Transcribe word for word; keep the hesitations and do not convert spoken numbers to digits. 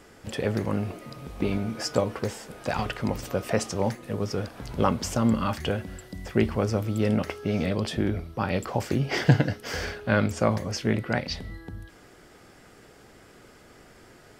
To everyone being stoked with the outcome of the festival, it was a lump sum after three quarters of a year not being able to buy a coffee. um, so it was really great.